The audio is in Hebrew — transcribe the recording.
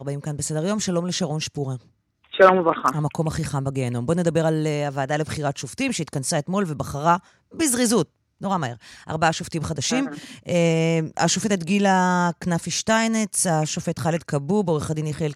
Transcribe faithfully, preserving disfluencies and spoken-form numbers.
ארבעים כאן בסדר יום, שלום לשרון שפורה. שלום וברכה. המקום הכי חם בגיהנום. בוא נדבר על uh, הוועדה לבחירת שופטים שהתכנסה אתמול ובחרה בזריזות, נורא מהר, ארבעה שופטים חדשים. uh, השופטת גילה כנפי שטיינץ, השופט חאלד כבוב, עורך הדין יחיאל